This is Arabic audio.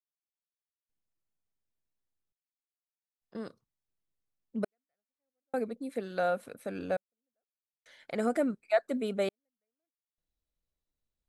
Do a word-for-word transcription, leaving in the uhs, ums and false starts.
مم. عجبتني في ال في ال ان هو كان بجد بيبين